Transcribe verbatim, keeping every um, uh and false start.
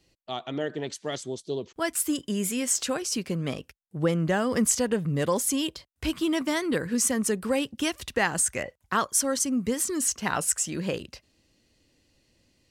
uh, American Express will still approve. What's the easiest choice you can make? Window instead of middle seat? Picking a vendor who sends a great gift basket? Outsourcing business tasks you hate?